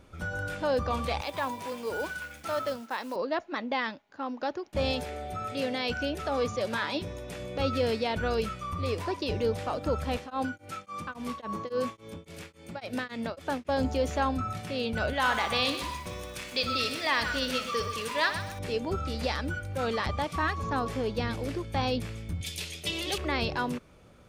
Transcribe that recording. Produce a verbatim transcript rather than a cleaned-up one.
Thời còn trẻ trong quân ngũ, tôi từng phải mổ gấp mảnh đạn, không có thuốc tê. Điều này khiến tôi sợ mãi. Bây giờ già rồi, liệu có chịu được phẫu thuật hay không? Ông trầm tư. Vậy mà nỗi băn khoăn chưa xong thì nỗi lo đã đến. Đỉnh điểm là khi hiện tượng tiểu rắt, tiểu bút chỉ giảm rồi lại tái phát sau thời gian uống thuốc tây. Lúc này ông